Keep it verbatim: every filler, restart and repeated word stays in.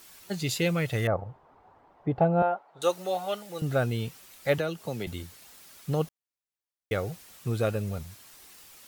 जिसे मायथाइयाव, बिथाङा जगम'हन मुंद्रानि एडाल्ट कमेडी न'टी याव नुजादोंमोन।